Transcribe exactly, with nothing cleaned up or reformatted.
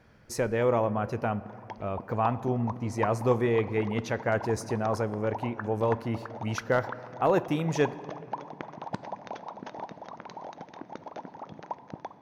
päťdesiat eur, ale máte tam kvantum tých zjazdoviek, hej, nečakáte, ste naozaj vo, veľký, vo veľkých výškach, ale tým, že